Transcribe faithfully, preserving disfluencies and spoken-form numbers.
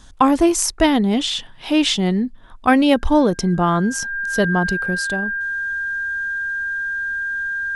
"Are they Spanish, Haitian, or Neapolitan bonds?" said Monte Cristo.